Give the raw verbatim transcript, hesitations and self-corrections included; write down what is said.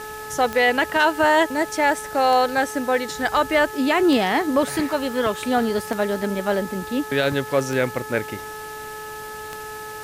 sobie na kawę, na ciastko, na symboliczny obiad. Ja nie, bo już synkowie wyrośli, oni dostawali ode mnie walentynki. Ja nie obchodzę, nie mam partnerki.